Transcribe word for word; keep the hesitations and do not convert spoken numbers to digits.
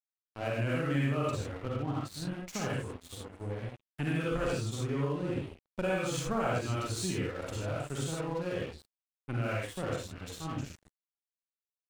I have never made love to her but once, in a trifling sort of way, and in the presence of the old lady. But I was surprised not to see her after that for several days, and I expressed my astonishment.